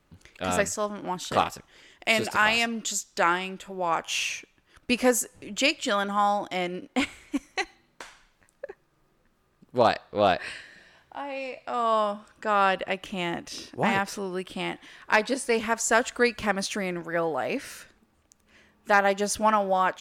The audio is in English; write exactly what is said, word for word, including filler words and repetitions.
Because uh, I still haven't watched it. Classic. And I am just dying to watch... Because Jake Gyllenhaal and... What? What? I... Oh, God. I can't. What? I absolutely can't. I just... They have such great chemistry in real life that I just want to watch